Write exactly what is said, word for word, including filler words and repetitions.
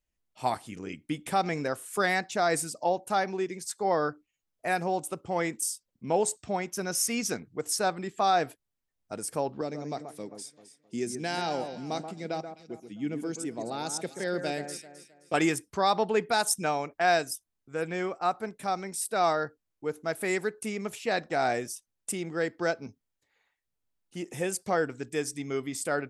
Hockey League, becoming their franchise's all-time leading scorer and holds the points, most points in a season with seventy-five. That is called running amok, folks. He is now mucking it up with the University of Alaska Fairbanks, but he is probably best known as the new up-and-coming star with my favorite team of shed guys, Team Great Britain. He, his part of the Disney movie started